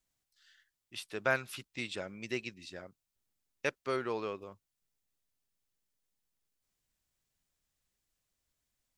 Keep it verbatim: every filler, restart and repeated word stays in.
İşte ben fit diyeceğim, mide gideceğim. Hep böyle oluyordu.